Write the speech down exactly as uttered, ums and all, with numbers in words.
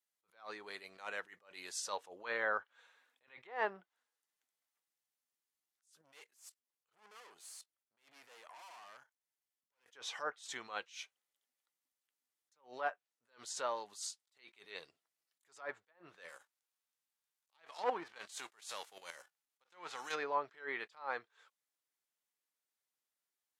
evaluating not everybody is self-aware. And again, it's, who knows? Maybe they are, but it just hurts too much to let themselves take it in. Because I've been there. I've always been super self-aware. But there was a really long period of time